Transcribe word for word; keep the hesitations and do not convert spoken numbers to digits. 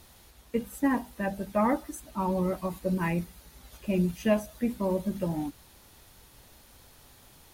It's said that the darkest hour of the night came just before the dawn.